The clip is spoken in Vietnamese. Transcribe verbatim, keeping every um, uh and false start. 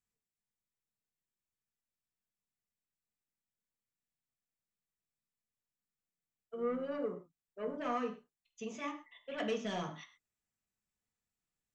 Ừ, đúng rồi, chính xác. Tức là bây giờ